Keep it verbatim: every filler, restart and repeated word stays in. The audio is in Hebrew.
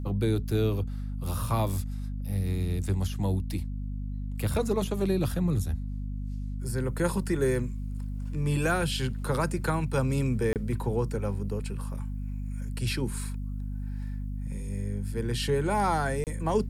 הרבה יותר רחב אה, ומשמעותי. כי אחרת זה לא שווה להילחם על זה. זה לוקח אותי למילה שקראתי כמה פעמים בביקורות על העבודות שלך. כישוף. ולשאלה, מהו